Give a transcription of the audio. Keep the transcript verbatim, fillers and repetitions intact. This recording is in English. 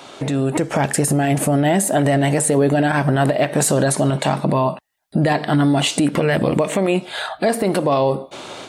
do to practice mindfulness. And then, like I said, we're going to have another episode that's going to talk about that on a much deeper level. But for me, let's think about